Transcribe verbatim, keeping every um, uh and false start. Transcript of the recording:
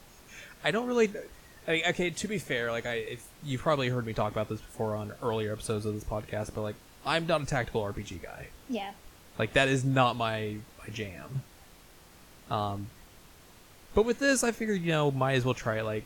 I don't really... I mean, okay, to be fair, like I, if, you've probably heard me talk about this before on earlier episodes of this podcast, but like, I'm not a tactical R P G guy. Yeah. Like, that is not my, my jam. Um, but with this, I figured, you know, might as well try it. Like,